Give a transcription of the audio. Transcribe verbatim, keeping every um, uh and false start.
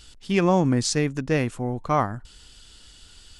He alone may save the day for Okkar.